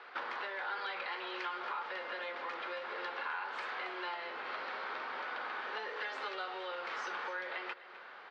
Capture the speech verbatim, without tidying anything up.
They're unlike any nonprofit that I've worked with in the past in that there's the level of support and